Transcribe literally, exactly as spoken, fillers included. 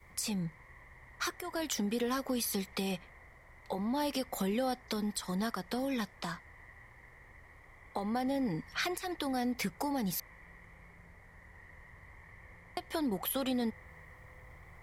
아침 학교 갈 준비를 하고 있을 때 엄마에게 걸려왔던 전화가 떠올랐다. 엄마는 한참 동안 듣고만 있었다. 편 목소리는